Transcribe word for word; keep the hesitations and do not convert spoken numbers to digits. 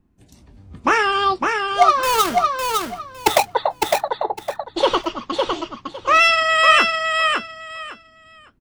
Bye. Bye. Yeah. Yeah.